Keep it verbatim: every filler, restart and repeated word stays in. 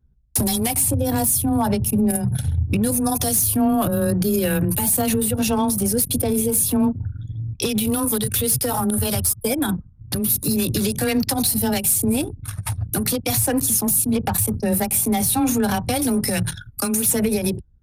On a une accélération avec une, une augmentation euh, des euh, passages aux urgences, des hospitalisations et du nombre de clusters en Nouvelle-Aquitaine. Donc, il est, il est quand même temps de se faire vacciner. Donc, les personnes qui sont ciblées par cette vaccination, je vous le rappelle, donc, euh, comme vous le savez, il y a les